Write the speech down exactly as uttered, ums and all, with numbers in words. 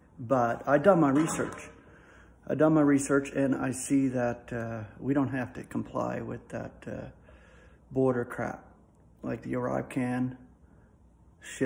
But I've done my research. I've done my research, and I see that uh, we don't have to comply with that uh, border crap, like the Arrive Can.